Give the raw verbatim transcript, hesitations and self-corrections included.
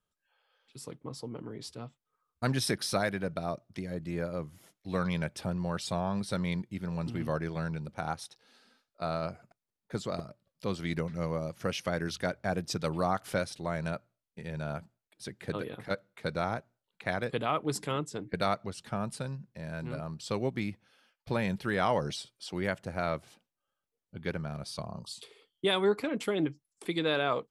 just like muscle memory stuff. I'm just excited about the idea of learning a ton more songs. I mean, even ones mm-hmm. we've already learned in the past. Uh, because uh, those of you who don't know, uh, Fresh Fighters got added to the Rock Fest lineup in uh, is it Cadott, oh, yeah. Cadott, Cadott, Cadott, Wisconsin, Cadott, Wisconsin, and yeah. um, so we'll be playing three hours. So we have to have a good amount of songs. Yeah, we were kind of trying to figure that out.